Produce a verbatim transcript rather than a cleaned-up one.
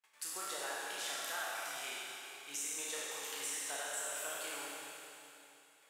तुमको जलाने की क्षमता रखती है। इसी में जब कुछ किसी तरह सफर के हो